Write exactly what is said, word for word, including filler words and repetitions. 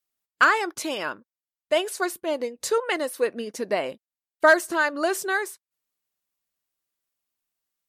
I am Tam. Thanks for spending two minutes with me today. First-time listeners,